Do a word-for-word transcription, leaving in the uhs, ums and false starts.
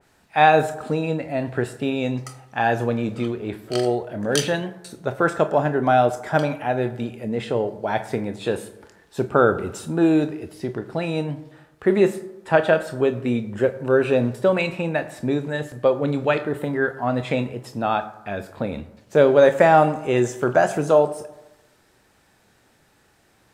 as clean and pristine as when you do a full immersion. The first couple hundred miles coming out of the initial waxing, it's just superb. It's smooth, it's super clean. Previous touch-ups with the drip version still maintain that smoothness, but when you wipe your finger on the chain, it's not as clean. So what I found is for best results,